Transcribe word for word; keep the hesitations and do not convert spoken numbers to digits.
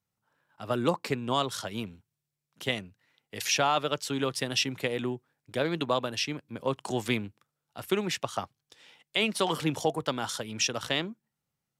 אבל לא כנועל חיים. כן, אפשר ורצוי להוציא אנשים כאלו, גם אם מדובר באנשים מאוד קרובים, אפילו משפחה. אין צורך למחוק אותם מהחיים שלכם,